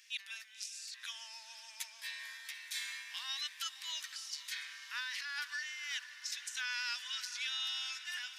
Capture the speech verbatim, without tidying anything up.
keeping score. All of the books I have read since I was young have